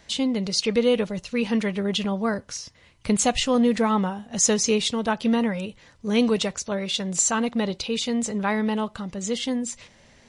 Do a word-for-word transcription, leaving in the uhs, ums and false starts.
and distributed over three hundred original works, conceptual new drama, associational documentary, language explorations, sonic meditations, environmental compositions,